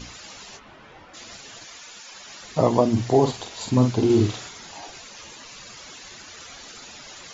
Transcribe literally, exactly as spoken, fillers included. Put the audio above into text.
Аванпост смотреть.